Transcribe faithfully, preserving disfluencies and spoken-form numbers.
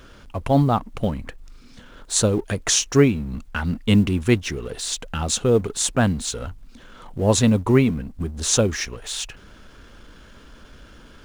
Upon that point, so extreme an individualist as Herbert Spencer was in agreement with the socialist.